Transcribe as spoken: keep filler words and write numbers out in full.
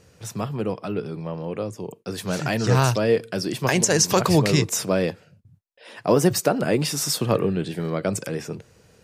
Das machen wir doch alle irgendwann mal, oder? So, also ich meine, ein ja, oder zwei, also ich mache Einser ist vollkommen okay. So zwei. Aber selbst dann, eigentlich ist es total unnötig, wenn wir mal ganz ehrlich sind.